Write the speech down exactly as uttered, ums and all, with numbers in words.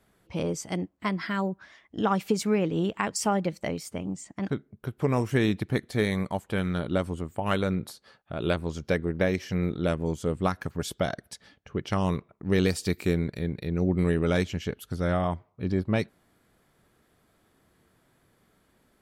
is and, and how life is really outside of those things. And because pornography depicting often uh, levels of violence, uh, levels of degradation, levels of lack of respect, to which aren't realistic in, in, in ordinary relationships, because they are, it is make